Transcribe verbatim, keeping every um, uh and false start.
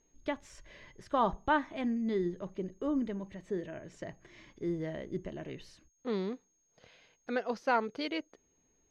lyckats skapa en ny och en ung demokratirörelse i, i Belarus. Mm. Men, och samtidigt